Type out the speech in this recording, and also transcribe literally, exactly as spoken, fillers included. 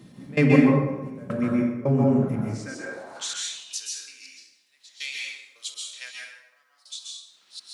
You may well that we will only set